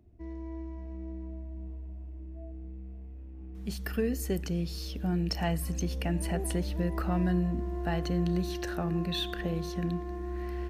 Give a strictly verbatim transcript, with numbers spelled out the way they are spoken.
Ich grüße dich und heiße dich ganz herzlich willkommen bei den Lichtraumgesprächen.